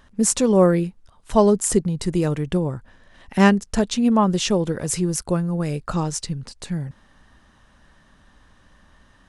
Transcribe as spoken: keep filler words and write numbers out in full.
Mister Lorry followed Sidney to the outer door, and, touching him on the shoulder as he was going away, caused him to turn.